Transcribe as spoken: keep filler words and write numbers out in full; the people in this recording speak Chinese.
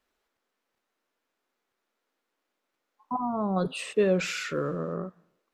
哦，确实。